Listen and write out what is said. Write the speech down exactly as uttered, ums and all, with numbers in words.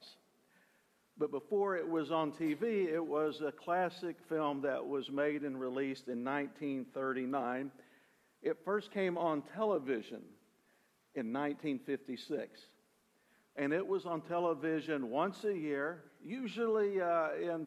But before it was on T V, it was a classic film that was made and released in nineteen thirty-nine. It first came on television in nineteen fifty-six. And it was on television once a year, usually uh, in